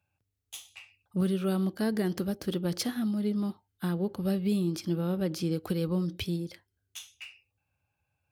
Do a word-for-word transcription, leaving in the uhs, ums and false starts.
Buri rwamukaaga nituba turi bakye aha murimo ahabw'okuba baingi nibaba bagiire kureeba omupiira.